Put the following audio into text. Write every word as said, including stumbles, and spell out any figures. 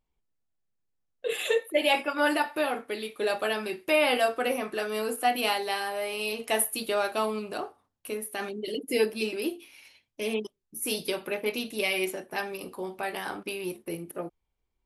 Sería como la peor película para mí, pero por ejemplo, a mí me gustaría la de Castillo Vagabundo, que es también del estudio Gilby. Eh, sí, yo preferiría esa también como para vivir dentro.